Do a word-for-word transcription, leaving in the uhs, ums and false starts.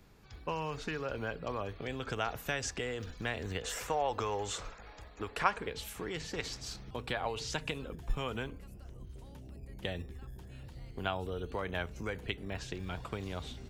Oh, see you later, mate. Bye-bye. I mean, look at that. First game, Mertens gets four goals. Lukaku gets three assists. Okay, our second opponent. Again, Ronaldo, De Bruyne, Red pick Messi, Marquinhos.